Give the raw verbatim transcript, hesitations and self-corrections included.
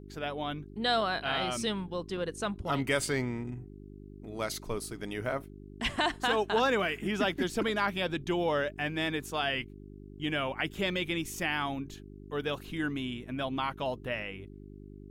to that one? No, I, um, I assume we'll do it at some point. I'm guessing less closely than you have. So, well, anyway, he's like, there's somebody knocking at the door, and then it's like, you know, I can't make any sound, or they'll hear me, and they'll knock all day.